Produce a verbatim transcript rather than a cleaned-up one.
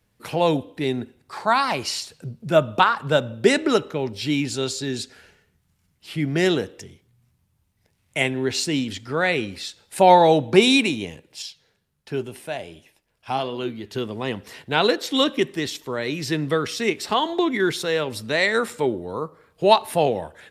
cloaked in Christ. The, the biblical Jesus is humility and receives grace for obedience to the faith. Hallelujah to the Lamb. Now let's look at this phrase in verse six. Humble yourselves therefore. What for?